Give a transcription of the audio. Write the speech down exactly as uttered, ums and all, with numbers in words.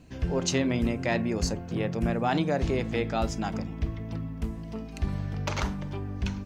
और छः महीने कैद भी हो सकती है। तो मेहरबानी करके फेक कॉल्स ना करें।